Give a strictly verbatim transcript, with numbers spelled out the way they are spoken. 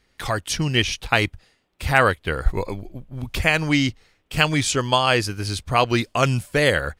cartoonish type character. Can we can we surmise that this is probably unfair